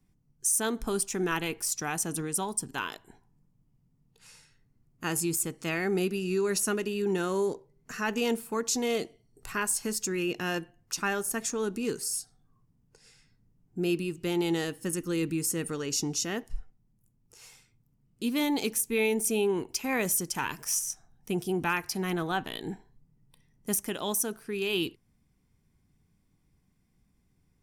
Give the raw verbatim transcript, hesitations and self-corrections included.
some post-traumatic stress as a result of that. As you sit there, maybe you or somebody you know had the unfortunate past history of child sexual abuse. Maybe you've been in a physically abusive relationship. Even experiencing terrorist attacks, thinking back to nine eleven. This could also create